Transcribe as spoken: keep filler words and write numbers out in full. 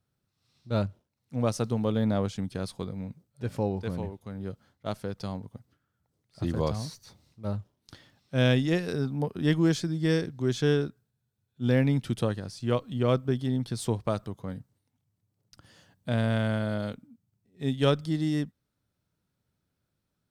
بله اون وسط دنبال این نباشیم که از خودمون دفاع بکنیم, دفاع بکنیم یا رفع اتهام بکنیم. زیباست. بله یه یه گویش دیگه گویش learning to talk هست، یا یاد بگیریم که صحبت بکنیم. یادگیری